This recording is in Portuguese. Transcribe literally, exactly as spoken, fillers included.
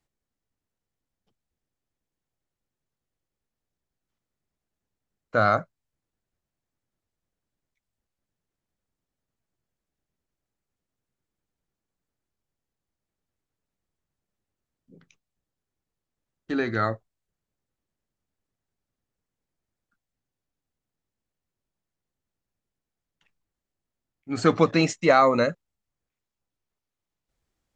Tá. Que legal. No seu potencial, né?